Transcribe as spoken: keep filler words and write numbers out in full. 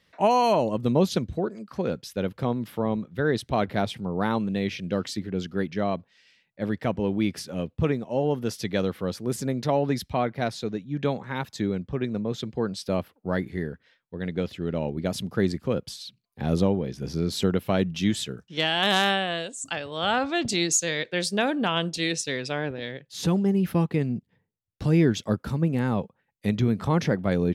all of the most important clips that have come from various podcasts from around the nation. Darkseeker does a great job every couple of weeks of putting all of this together for us, listening to all these podcasts so that you don't have to, and putting the most important stuff right here. We're going to go through it all. We got some crazy clips. As always, this is a certified juicer. Yes, I love a juicer. There's no non-juicers, are there? So many fucking players are coming out and doing contract violations